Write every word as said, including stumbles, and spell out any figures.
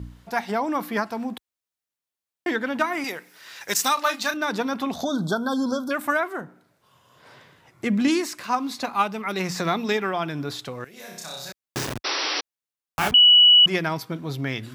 You're going to die here. It's not like Jannah, Jannatul Khuld. Jannah, you live there forever. Iblis comes to Adam alayhi salam later on in the story and tells him the announcement was made.